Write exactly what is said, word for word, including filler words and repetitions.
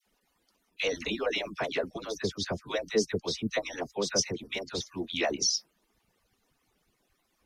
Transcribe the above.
El río Lempa y algunos de sus afluentes depositan en la fosa sedimentos fluviales.